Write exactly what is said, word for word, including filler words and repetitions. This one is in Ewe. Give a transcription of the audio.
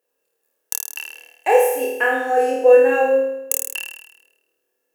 Esi aŋɔ yibɔ na wo.